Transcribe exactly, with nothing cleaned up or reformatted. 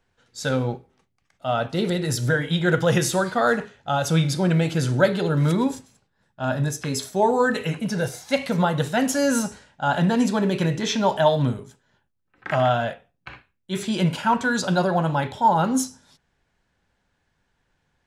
So uh, David is very eager to play his sword card, uh, so he's going to make his regular move, uh, in this case forward, into the thick of my defenses, uh, and then he's going to make an additional L move. Uh, if he encounters another one of my pawns,